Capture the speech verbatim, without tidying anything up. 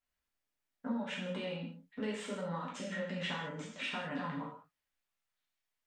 哦，什么电影？类似的吗？精神病杀人杀人案吗？